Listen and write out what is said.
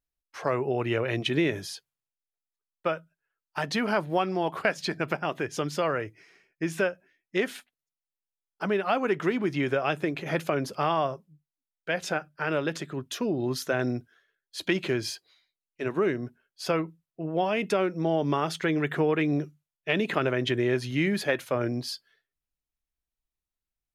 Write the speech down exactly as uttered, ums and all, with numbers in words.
pro audio engineers. But I do have one more question about this. I'm sorry. Is that if, I mean, I would agree with you that I think headphones are better analytical tools than speakers in a room. So why don't more mastering, recording, any kind of engineers use headphones